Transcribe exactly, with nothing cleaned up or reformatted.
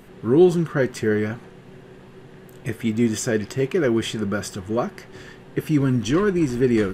Rules and criteria. If you do decide to take it, I wish you the best of luck. If you enjoy these videos,